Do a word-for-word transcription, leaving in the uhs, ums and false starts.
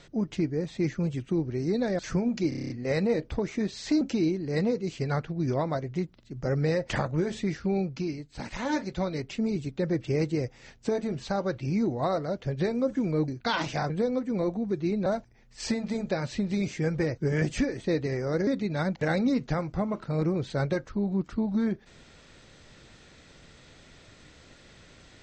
우티베 세슌지 두브레이나 충기 레네 토슈 신기 레네디 시나투고 요아마리디 버메 자구요 세슌기 자타기 돈에 팀이지 때베 제제 저팀 사바디와라 전쟁업 중어 가샤 전쟁업 중어 구부디나 신딩다 신딩宣배 외출 세대 여러디난 랑이 담파마 커루 산다 투구 투구